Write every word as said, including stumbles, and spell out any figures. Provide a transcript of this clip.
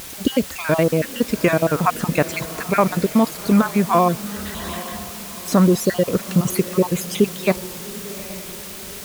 Det, tror jag är, det tycker jag har funkat jättebra, men då måste man ju ha, som du säger, uppnå psykologisk trygghet